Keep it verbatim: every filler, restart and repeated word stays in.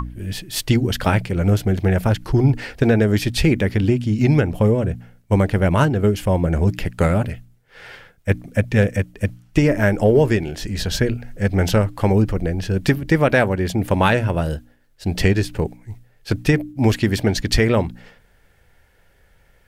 stiv af skræk eller noget som helst, men jeg faktisk kunne. Den der nervøsitet, der kan ligge i, inden man prøver det, hvor man kan være meget nervøs for, om man overhovedet kan gøre det. At, at, at, at det er en overvindelse i sig selv, at man så kommer ud på den anden side. Det, det var der, hvor det sådan for mig har været sådan tættest på. Så det måske, hvis man skal tale om